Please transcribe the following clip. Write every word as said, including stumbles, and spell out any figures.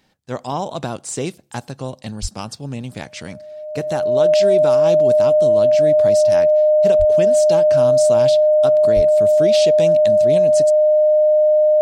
They're all about safe, ethical, and responsible manufacturing. Get that luxury vibe without the luxury price tag. Hit up quince dot com slash upgrade for free shipping and three sixty